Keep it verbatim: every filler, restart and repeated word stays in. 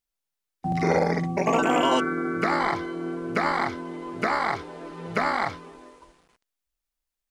Да! Да! Да! Да!